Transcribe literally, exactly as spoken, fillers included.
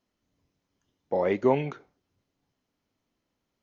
Beugung